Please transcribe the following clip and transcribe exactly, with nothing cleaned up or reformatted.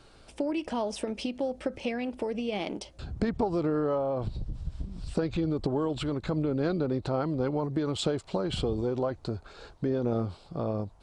forty calls from people preparing for the end. People that are uh, thinking that the world's going to come to an end anytime, they want to be in a safe place, so they'd like to be in a uh,